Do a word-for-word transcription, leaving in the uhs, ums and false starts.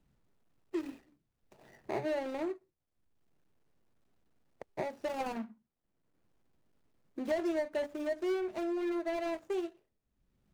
Bueno, o sea, yo digo que si yo estoy en, en un lugar así,